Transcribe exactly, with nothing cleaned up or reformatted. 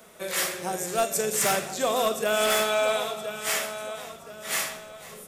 حضرت سجاده